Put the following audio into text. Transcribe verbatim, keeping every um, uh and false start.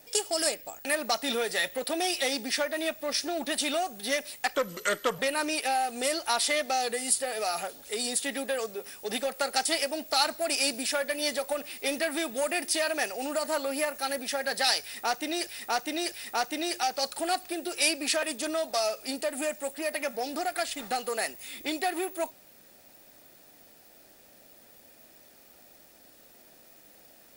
কি হলো এরপর? প্যানেল বাতিল হয়ে যায়। প্রথমেই এই বিষয়টা নিয়ে প্রশ্ন উঠেছিল যে একটা একটা বেনামি মেল আসে বা রেজিস্টার এই ইনস্টিটিউটের অধিকর্তার কাছে, এবং তারপরে এই বিষয়টা নিয়ে যখন ইন্টারভিউ বোর্ডের চেয়ারম্যান অনুরাধা লোহিয়ার কানে বিষয়টা যায়, তিনি তিনি তিনি তৎক্ষণাৎ কিন্তু এই বিষয়ের জন্য ইন্টারভিউয়ের প্রক্রিয়াটাকে বন্ধ রাখার সিদ্ধান্ত নেন। ইন্টারভিউ